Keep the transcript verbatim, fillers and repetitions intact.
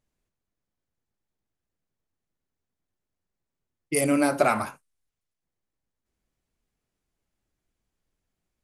Tiene una trama.